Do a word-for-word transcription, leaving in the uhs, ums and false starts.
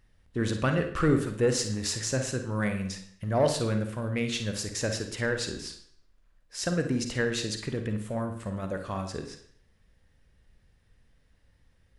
There is abundant proof of this in the successive moraines and also in the formation of successive terraces. Some of these terraces could have been formed from other causes.